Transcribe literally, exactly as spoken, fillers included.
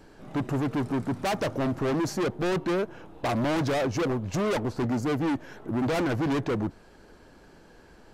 tupata kompromisi pote pamoja juu ya kusegeza hivi ndani ya vile yetu.